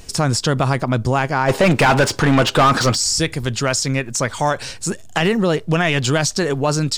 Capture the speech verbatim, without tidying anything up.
telling the story about how I got my black eye. Thank God that's pretty much gone because I'm sick of addressing it. It's like hard. It's, I didn't really, when I addressed it, it wasn't